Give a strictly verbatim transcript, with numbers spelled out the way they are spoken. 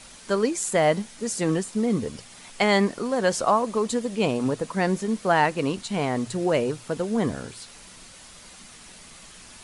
The least said, the soonest mended, and let us all go to the game with a crimson flag in each hand to wave for the winners.